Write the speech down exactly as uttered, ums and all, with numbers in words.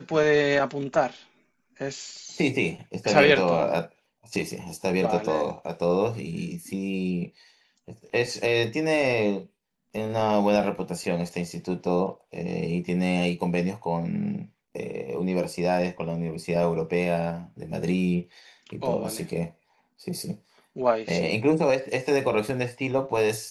puede apuntar? Es, Sí, sí, está es abierto abierto. a, sí, sí, está abierto a Vale. todo, a todos y sí, es, eh, tiene una buena reputación este instituto eh, y tiene ahí convenios con eh, universidades, con la Universidad Europea de Madrid y Oh, todo, así vale. que sí, sí. Guay, Eh, sí. incluso es- este de corrección de estilo puedes